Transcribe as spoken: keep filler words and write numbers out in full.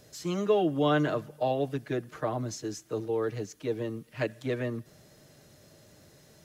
single one of all the good promises the Lord has given, had given